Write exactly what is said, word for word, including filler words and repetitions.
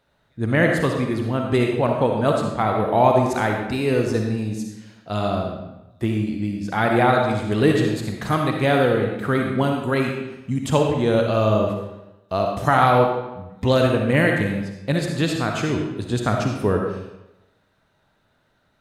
The America's supposed to be this one big quote unquote melting pot where all these ideas and these uh, the, these ideologies, religions can come together and create one great utopia of uh, proud blooded Americans. And it's just not true. It's just not true for